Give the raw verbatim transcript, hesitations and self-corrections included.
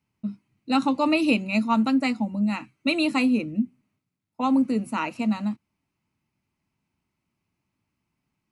เออ แล้วเขาก็ไม่เห็นไงความตั้งใจของมึงอะ ไม่มีใครเห็น เพราะว่ามึงตื่นสายแค่นั้นน่ะ